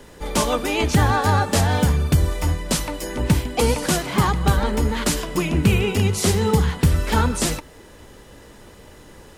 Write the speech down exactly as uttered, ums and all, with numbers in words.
For each other, it could happen. We need to come together.